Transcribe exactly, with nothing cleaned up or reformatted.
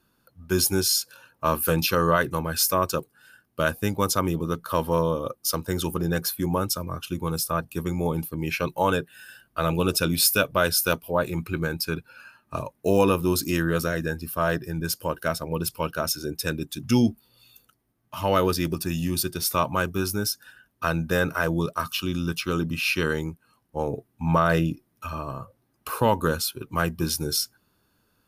business uh, venture right now, my startup. But I think once I'm able to cover some things over the next few months, I'm actually going to start giving more information on it. And I'm going to tell you step by step how I implemented uh, all of those areas I identified in this podcast and what this podcast is intended to do, how I was able to use it to start my business. And then I will actually literally be sharing uh, my uh, progress with my business